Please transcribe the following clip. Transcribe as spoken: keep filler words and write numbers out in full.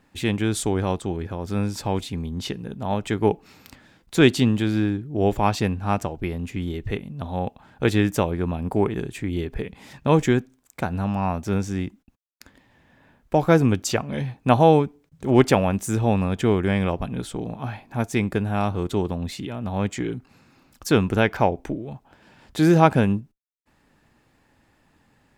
有些人就是说一套做一套，真的是超级明显的。然后结果最近就是我发现他找别人去业配，然后而且是找一个蛮贵的去业配，然后觉得干他妈的真的是不知道该怎么讲哎。然后我讲完之后呢，就有另外一个老板就说，哎，他之前跟他合作的东西啊，然后会觉得这人不太靠谱啊，就是他可能